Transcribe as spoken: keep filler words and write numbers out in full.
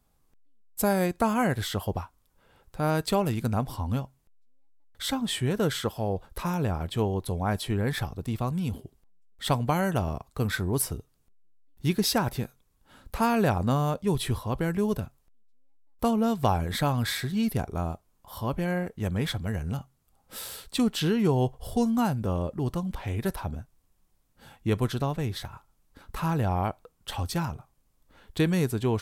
在大二的时候吧，她交了一个男朋友。上学的时候，他俩就总爱去人少的地方腻乎，上班了更是如此。一个夏天，他俩呢又去河边溜达。到了晚上十一点了，河边也没什么人了，就只有昏暗的路灯陪着他们。也不知道为啥，他俩吵架了，这妹子就